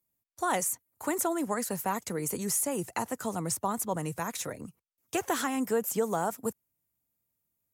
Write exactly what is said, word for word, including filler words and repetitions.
Plus, Quince only works with factories that use safe, ethical, and responsible manufacturing. Get the high-end goods you'll love with